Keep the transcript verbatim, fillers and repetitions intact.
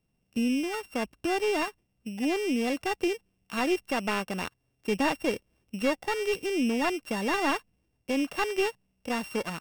ᱤᱧ ᱱᱚᱣᱟ ᱥᱚᱯᱷᱴᱣᱭᱟᱨ ᱨᱮᱭᱟᱜ ᱜᱩᱱ ᱧᱮᱞ ᱠᱟᱛᱮᱧ ᱟᱹᱲᱤᱥ ᱪᱟᱵᱟ ᱟᱠᱟᱱᱟ ᱪᱮᱫᱟᱜ ᱥᱮ ᱡᱚᱠᱷᱚᱱ ᱜᱮ ᱤᱧ ᱱᱚᱣᱟᱧ ᱪᱟᱞᱟᱣᱟ ᱮᱱᱠᱷᱟᱱ ᱜᱮ ᱠᱨᱟᱥᱚᱜᱼᱟ ᱾